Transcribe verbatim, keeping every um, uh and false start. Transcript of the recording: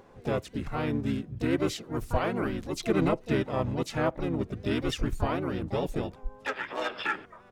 that's behind the Davis Refinery. Let's get an update on what's happening with the Davis Refinery in Belfield.